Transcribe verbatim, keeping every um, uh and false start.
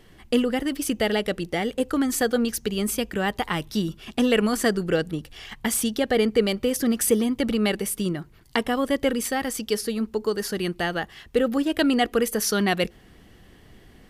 En lugar de visitar la capital, he comenzado mi experiencia croata aquí, en la hermosa Dubrovnik, así que aparentemente es un excelente primer destino. Acabo de aterrizar, así que estoy un poco desorientada, pero voy a caminar por esta zona a ver...